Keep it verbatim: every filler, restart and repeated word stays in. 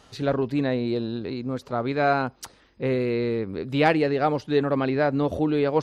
Si la rutina y, el, y nuestra vida eh, diaria, digamos, de normalidad, no julio y agosto,